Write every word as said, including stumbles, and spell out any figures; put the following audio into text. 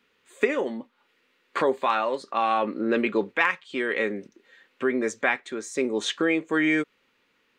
film profiles. Um, let me go back here and bring this back to a single screen for you.